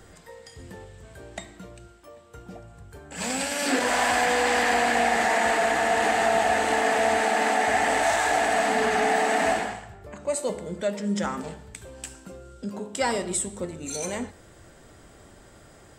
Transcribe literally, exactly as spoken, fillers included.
A questo punto aggiungiamo un cucchiaio di succo di limone,